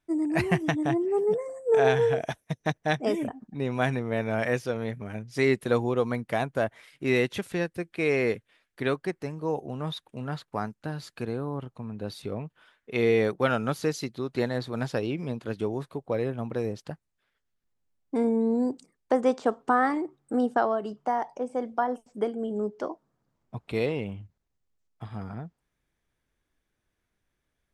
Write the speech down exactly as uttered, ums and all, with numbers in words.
Ajá. Esa. Ni más ni menos, eso mismo. Sí, te lo juro, me encanta. Y de hecho, fíjate que creo que tengo unos, unas cuantas, creo, recomendación. Eh, bueno, no sé si tú tienes unas ahí mientras yo busco cuál es el nombre de esta. Mm, pues de Chopin, mi favorita es el Vals del Minuto. Ok, ajá.